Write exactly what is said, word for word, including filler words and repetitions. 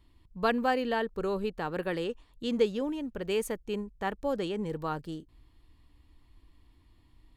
பன்வாரிலால் புரோஹித் அவர்களே இந்த யூனியன் பிரதேசத்தின் தற்போதைய நிர்வாகி.